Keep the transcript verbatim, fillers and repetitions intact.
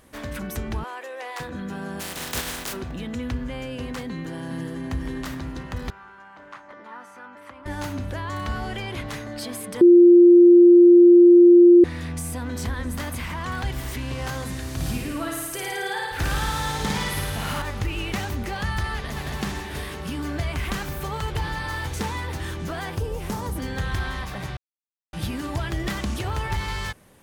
From some water and mud, wrote your new name in blood. But now something about it just doesn't. Sometimes that's how it feels. You are still a promise, the heartbeat of God. You may have forgotten, but He has not. You are not your